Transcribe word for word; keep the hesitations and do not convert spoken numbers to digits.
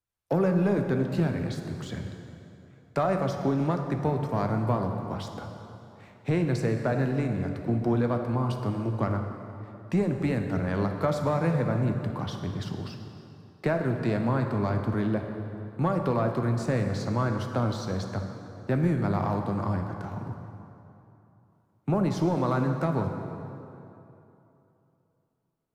Olen löytänyt järjestyksen. Taivas kuin Matti Poutvaaran valokuvasta. Heinäseipäinen linjat kumpuilevat maaston mukana. Tien pientareella kasvaa rehevä niittykasvillisuus. Kärrytie maitolaiturille, maitolaiturin seinässä mainostansseista ja myymäläauton aikataulu. Moni suomalainen tavoittaa